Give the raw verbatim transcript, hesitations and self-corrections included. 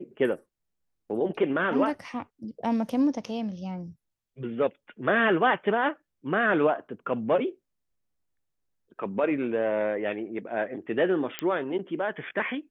كده. وممكن مع الوقت عندك حق، يبقى مكان متكامل يعني. بالظبط، مع الوقت بقى مع الوقت تكبري تكبري ال- يعني يبقى امتداد المشروع ان انت بقى تفتحي